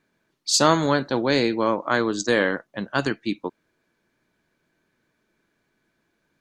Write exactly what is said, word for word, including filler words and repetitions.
Some went away while I was there, and other people